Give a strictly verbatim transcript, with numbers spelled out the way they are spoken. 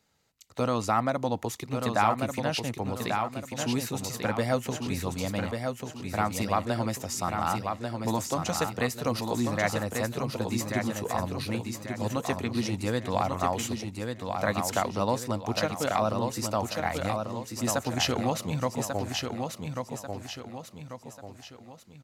ktorého zámer bolo poskytnutie dávky finančnej pomoci v súvislosti s prebiehajúcou krízou v Jemene. V rámci hlavného mesta Sanaa bolo v tom čase v priestoroch školy zriadené centrum pre distribúciu almužny v hodnote približne deväť dolárov na osobu. Tragická udalosť len počerkuje alarmujúci stav v krajine, kde sa po vyše ôsmich rokoch